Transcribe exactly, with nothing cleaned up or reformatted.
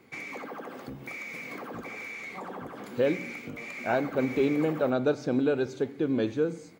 health and containment and other similar restrictive measures